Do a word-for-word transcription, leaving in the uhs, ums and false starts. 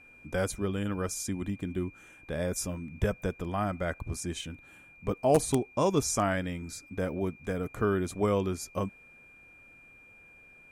That's really interesting to see what he can do to add some depth at the linebacker position. But also other signings that would that occurred as well as uh,